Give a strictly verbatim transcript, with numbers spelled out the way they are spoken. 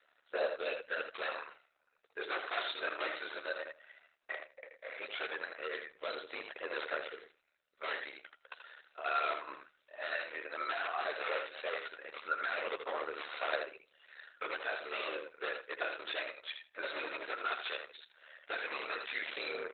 that, that, that um, there's no question that racism and hatred in, in, runs deep in this country, very deep. Um, and in the amount, I have to say, it's, it's the amount of the born of society. But it doesn't mean that it doesn't change. It doesn't mean things have not changed. It doesn't mean that you've seen